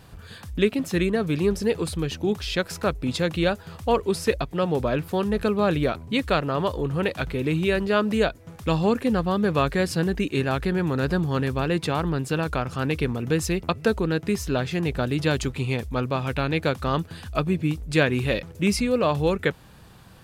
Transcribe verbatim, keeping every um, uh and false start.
लेकिन Serena Williams ने उस मशकूक शख्स का पीछा किया और उससे अपना मोबाइल फोन निकलवा लिया। ये कारनामा उन्होंने अकेले ही अंजाम दिया। लाहौर के नवा में वाक़या सनती इलाके में मुनद्दम होने वाले चार मंजिला कारखाने के मलबे से अब तक उनतीस लाशें निकाली जा चुकी हैं। मलबा हटाने का काम अभी भी जारी है। डी सी ओ लाहौर